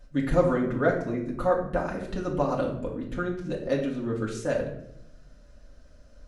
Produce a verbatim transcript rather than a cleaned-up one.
Recovering directly, the carp dived to the bottom, but returning to the edge of the river said,